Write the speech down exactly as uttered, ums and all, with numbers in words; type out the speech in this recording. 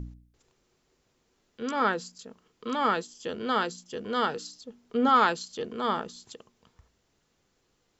настя настя настя настя настя настя